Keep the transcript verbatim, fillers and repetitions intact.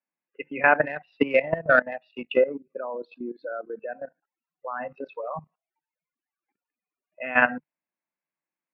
If you have an F C N or an F C J, you could always use uh, redundant lines as well. And